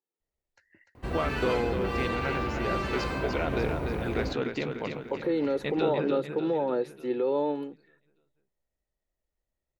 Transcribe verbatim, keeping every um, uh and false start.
cuando tiene una necesidad pues como grande el resto del tiempo, ¿no? Ok, no es como, no es Entonces, como estilo